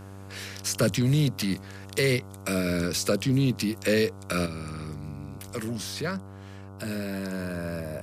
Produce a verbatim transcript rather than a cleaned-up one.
Stati Uniti e uh, Stati Uniti e uh, Russia, uh,